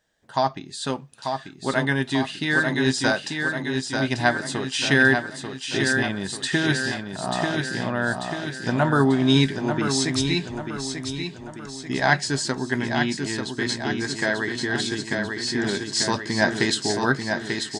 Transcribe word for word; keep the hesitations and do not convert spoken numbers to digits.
Copies. So copies. What so I'm going to do here is that here is that we can have it so it's shared. So it's shared. Base name is tooth. Uh, the owner. Tooth. The number we need will be sixty. The axis that we're going to need is basically this guy right here. So you can see that selecting that face will work. That face will.